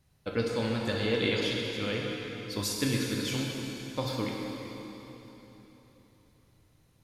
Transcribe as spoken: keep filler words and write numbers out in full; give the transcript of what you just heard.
La plateforme matérielle est architecturée sur le système d'exploitation Portfolio.